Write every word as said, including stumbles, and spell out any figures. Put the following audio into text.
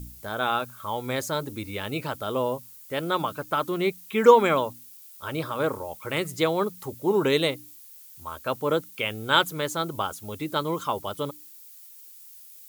दाराक हांव मेसांत बिर्यानी खातालों तेन्ना म्हाका तातूंत एक किडो मेळ्ळो आनी हांवें रोखडेंच जेवण थुंकून उडयलें. म्हाका परत केन्नाच मेसांत बासमती तांदूळ खावपाचो ना.